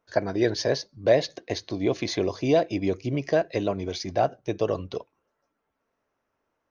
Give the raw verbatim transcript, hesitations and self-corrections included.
canadienses, Best estudió fisiología y bioquímica en la Universidad de Toronto.